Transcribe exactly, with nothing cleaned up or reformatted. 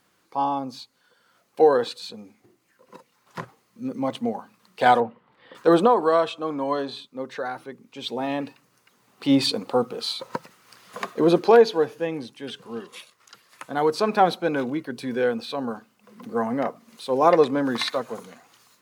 ponds, forests, and much more. Cattle. There was no rush, no noise, no traffic, just land, peace, and purpose. It was a place where things just grew. And I would sometimes spend a week or two there in the summer growing up. So a lot of those memories stuck with me.